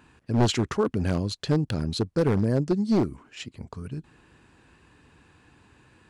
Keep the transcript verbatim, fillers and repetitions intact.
And Mister Torpenhow's ten times a better man than you," she concluded.